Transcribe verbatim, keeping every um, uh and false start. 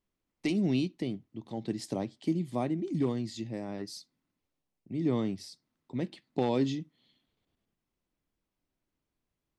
Tem um item do Counter-Strike que ele vale milhões de reais. Milhões. Como é que pode?